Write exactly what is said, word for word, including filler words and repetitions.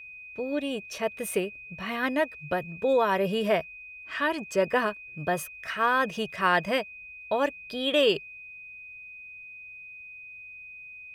पूरी छत से भयानक बदबू आ रही है। हर जगह बस खाद ही खाद है और कीड़े।